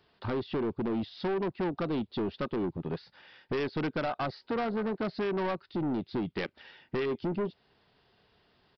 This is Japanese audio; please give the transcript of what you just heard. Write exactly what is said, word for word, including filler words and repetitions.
対処力の一層の強化で一致をしたということです。えー、それからアストラゼネカ製のワクチンについて、えー、緊急